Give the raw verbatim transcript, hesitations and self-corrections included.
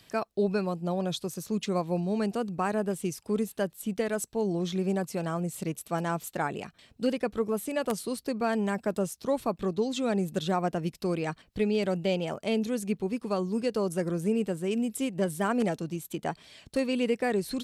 Обемот на она што се случува во моментот бара да се искористат сите расположливи национални средства на Австралија. Додека прогласената состојба на катастрофа продолжува низ државата Викторија, премиерот Даниел Ендрюс ги повикува луѓето од загрозените заедници да заминат од истите. Тој вели дека ресурсите